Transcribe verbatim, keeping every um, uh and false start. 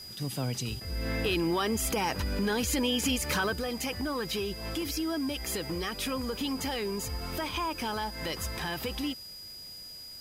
Authority. In one step, Nice and Easy's Colour Blend technology gives you a mix of natural-looking tones for hair colour that's perfectly